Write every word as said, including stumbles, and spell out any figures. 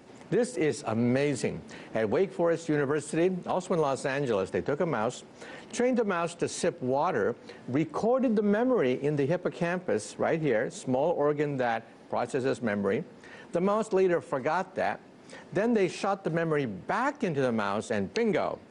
This is amazing. At Wake Forest University, also in Los Angeles, they took a mouse, trained the mouse to sip water, recorded the memory in the hippocampus right here, small organ that processes memory. The mouse later forgot that. Then they shot the memory back into the mouse and bingo,